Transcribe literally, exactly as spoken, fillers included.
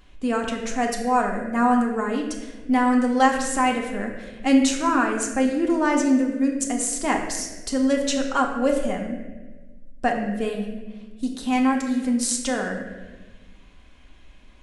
The otter treads water, now on the right, now on the left side of her, and tries, by utilizing the roots as steps, to lift her up with him. But in vain. He cannot even stir.